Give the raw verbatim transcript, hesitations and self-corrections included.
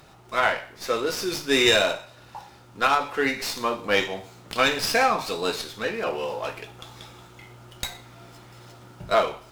Alright, so this is the uh, Knob Creek Smoked Maple. I mean, it sounds delicious. Maybe I will like it. Oh,